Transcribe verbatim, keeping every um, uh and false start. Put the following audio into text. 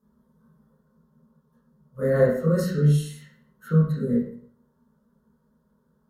When I first reached through to it,